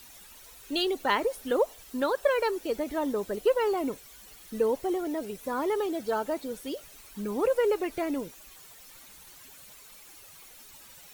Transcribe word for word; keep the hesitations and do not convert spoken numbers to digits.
నేను పారిస్లో Notre them cathedral లోపలికి వెళ్ళాను. లోపల ఉన్న విశాలమైన జాగా చూసి నోరు వెళ్ళబెట్టాను.